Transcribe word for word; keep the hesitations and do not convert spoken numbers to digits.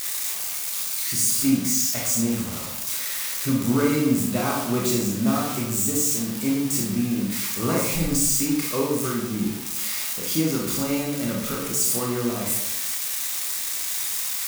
who speaks ex nihilo, who brings that which is not existent into being. Let him speak over you that he has a plan and a purpose for your life.